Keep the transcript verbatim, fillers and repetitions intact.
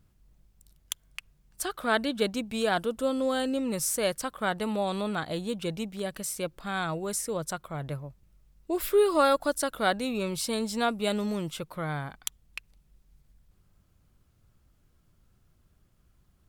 Takoradi dwadibea a dodo no anim ne sɛ Takoradi Mall no na ɛyɛ dwadibea kɛseɛ paa a wɔasi wɔ Takoradi hɔ. Wofiri hɔ ɛkɔ Takoradi wiemhyɛn gyinabea no mu ntwe koraa.